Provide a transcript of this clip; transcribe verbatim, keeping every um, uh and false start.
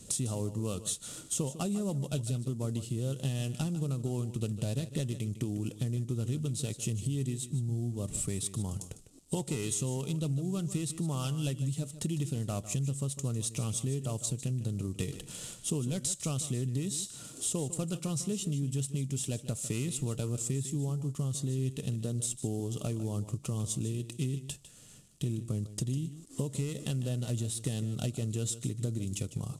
see how it works. So I have an example body here, and I'm gonna go into the direct editing tool, and into the ribbon section here is move or face command. Okay, so in the move and face command, like we have three different options. The first one is translate, offset, and then rotate. So let's translate this. So for the translation, you just need to select a face, whatever face you want to translate, and then suppose I want to translate it till zero point three. Okay, and then I just can I can just click the green check mark.